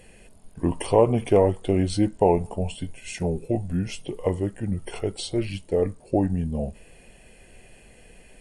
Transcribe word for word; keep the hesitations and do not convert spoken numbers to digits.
Le crâne est caractérisé par une constitution robuste avec une crête sagittale proéminente.